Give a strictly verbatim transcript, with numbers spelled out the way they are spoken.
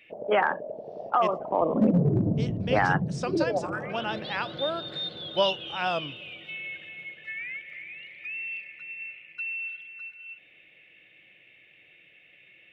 Yeah. Oh, it, totally. It makes yeah. it, sometimes yeah. when I'm at work, well, um,